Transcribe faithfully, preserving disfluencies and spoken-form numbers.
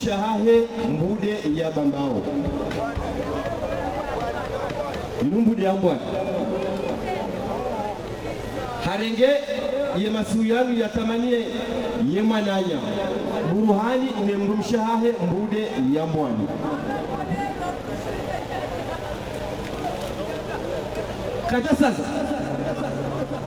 Shahahe mbude ya bambao. Mbude ya mbwa. Harenge ye masuyanu ya tamanie ye mananya. Buruhani ne mrumshahahe mbude ya mbwani. Kaja sasa.